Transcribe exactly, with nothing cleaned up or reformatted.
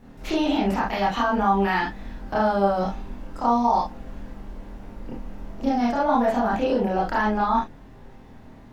พี่เห็นศักยภาพน้องนะเออก็ยังไงก็ลองไปสมัครที่อื่นดูแล้วกันเนาะ